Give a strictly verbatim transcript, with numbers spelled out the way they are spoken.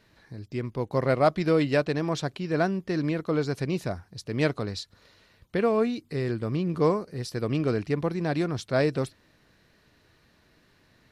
El tiempo corre rápido y ya tenemos aquí delante el miércoles de ceniza, este miércoles. Pero hoy, el domingo, este domingo del tiempo ordinario, nos trae dos...